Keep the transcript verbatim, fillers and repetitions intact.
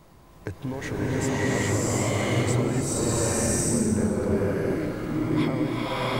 اتناشر تسعة عشر حوالي